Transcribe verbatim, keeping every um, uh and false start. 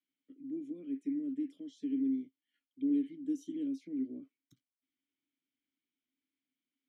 Beauvoir est témoin d'étranges cérémonies, dont les rites d'assimération du roi.